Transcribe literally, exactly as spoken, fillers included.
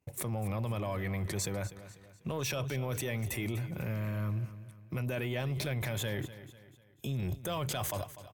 för många av de här lagen, inklusive Norrköping och ett gäng till. Men där egentligen kanske inte har klaffat